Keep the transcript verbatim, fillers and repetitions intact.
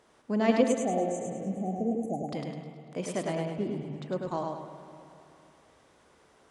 When I disclosed and confidence left it, they said I had beaten to a pulp.